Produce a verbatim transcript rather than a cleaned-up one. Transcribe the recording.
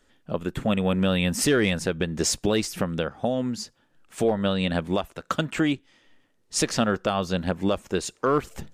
Of the twenty-one million Syrians have been displaced from their homes. four million have left the country. six hundred thousand have left this earth.